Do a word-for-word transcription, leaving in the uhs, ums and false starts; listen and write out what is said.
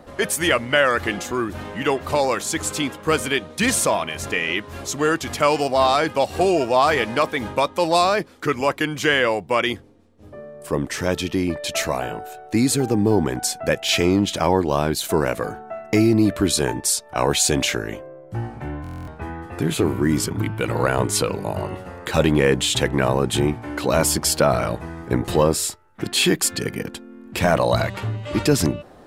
It's the American truth. You don't call our sixteenth president dishonest, Abe. Swear to tell the lie, the whole lie, and nothing but the lie? Good luck in jail, buddy. From tragedy to triumph, these are the moments that changed our lives forever. A and E presents Our Century. There's a reason we've been around so long. Cutting-edge technology, classic style, and plus, the chicks dig it. Cadillac. It doesn't